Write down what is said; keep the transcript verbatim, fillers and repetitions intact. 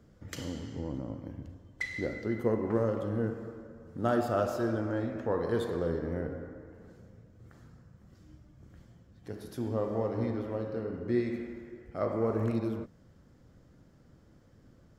What's going on in here? You got three car garage in here. Nice high ceiling, man. You park an Escalade in here. Got your two hot water heaters right there. Big hot water heaters.